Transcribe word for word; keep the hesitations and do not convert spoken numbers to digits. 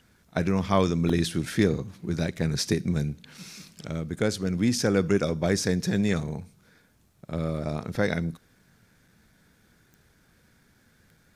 I don't know how the Malays will feel with that kind of statement. Uh, because when we celebrate our bicentennial, uh, in fact, I'm